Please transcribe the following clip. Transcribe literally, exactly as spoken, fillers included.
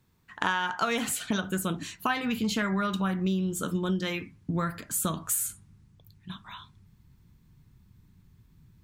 Uh, oh yes, I love this one. Finally, we can share worldwide memes of Monday work sucks. You're not wrong.